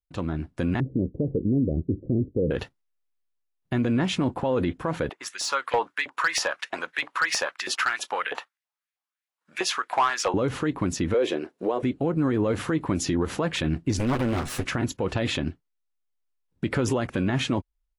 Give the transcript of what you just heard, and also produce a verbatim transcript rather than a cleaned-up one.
Gentlemen, the national profit number is transported. And the national quality profit is the so-called big precept, and the big precept is transported. This requires a low-frequency version, while the ordinary low-frequency reflection is not enough for transportation. Because like the national